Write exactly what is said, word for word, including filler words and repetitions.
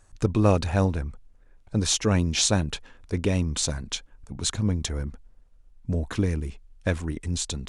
The blood held him, and the strange scent, the game scent, that was coming to him more clearly every instant.